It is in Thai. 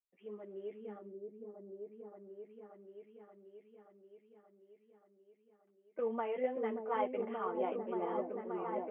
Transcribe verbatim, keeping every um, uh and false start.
รู้ไหมเรื่องนั้นกลายเป็นข่าวใหญ่ไปแล้ว